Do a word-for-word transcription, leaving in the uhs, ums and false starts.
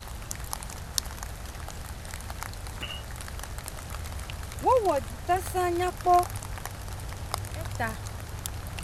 Wowɔ dzisasa nyakpɔ ɖe ta.